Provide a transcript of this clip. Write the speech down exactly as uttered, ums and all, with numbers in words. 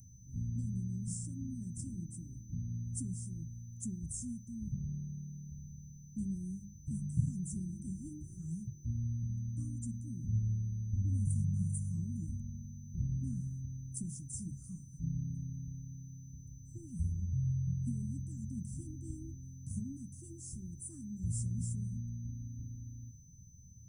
为你们生了救主，就是主基督。你们要看见一个婴孩包着布卧在马槽里，那就是记号了。忽然有一大队天兵同那天使赞美神说：